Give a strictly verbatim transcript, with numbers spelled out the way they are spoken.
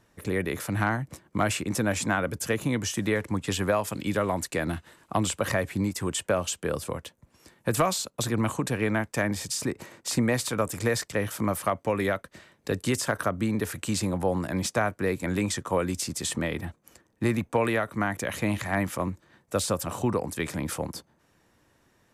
leerde ik van haar. Maar als je internationale betrekkingen bestudeert, moet je ze wel van ieder land kennen. Anders begrijp je niet hoe het spel gespeeld wordt. Het was, als ik het me goed herinner, tijdens het semester dat ik les kreeg van mevrouw Poljak, dat Yitzhak Rabin de verkiezingen won en in staat bleek een linkse coalitie te smeden. Lily Poljak maakte er geen geheim van dat ze dat een goede ontwikkeling vond.